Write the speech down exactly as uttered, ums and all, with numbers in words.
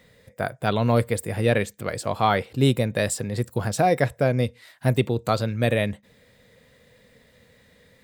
että täällä on oikeasti ihan järjestettävä iso hai liikenteessä, niin sitten kun hän säikähtää, niin hän tiputtaa sen meren